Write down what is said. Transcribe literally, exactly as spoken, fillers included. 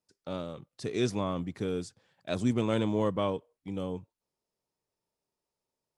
um, to Islam, because as we've been learning more about, you know,